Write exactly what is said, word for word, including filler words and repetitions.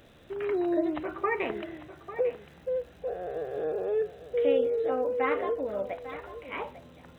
Because it's recording. It's recording. Okay, so back up a little bit, okay?